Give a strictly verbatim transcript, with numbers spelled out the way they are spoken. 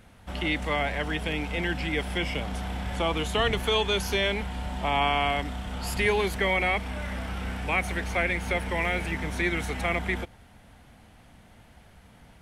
Keep uh, everything energy efficient. So they're starting to fill this in. Um, steel is going up. Lots of exciting stuff going on. As you can see, there's a ton of people.